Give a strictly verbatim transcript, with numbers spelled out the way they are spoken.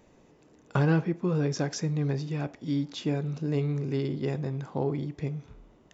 I know People Who Have The exact name as Yap Ee Chian Lee Ling Yen and Ho Yee Ping